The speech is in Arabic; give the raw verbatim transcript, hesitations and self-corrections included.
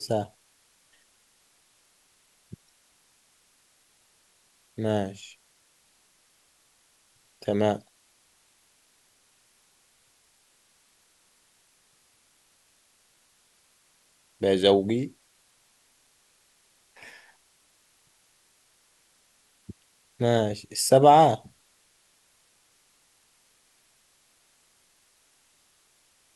سهل. ماشي. تمام. بزوجي. ماشي، السبعة.